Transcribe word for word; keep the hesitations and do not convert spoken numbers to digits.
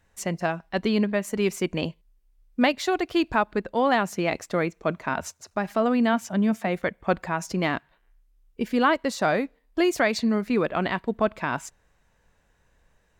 Centre at the University of Sydney. Make sure to keep up with all our C X Stories podcasts by following us on your favourite podcasting app. If you like the show, please rate and review it on Apple Podcasts.